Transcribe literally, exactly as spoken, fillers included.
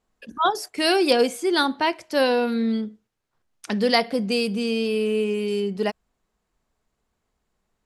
Je pense qu'il y a aussi l'impact euh, de la, des, des- de la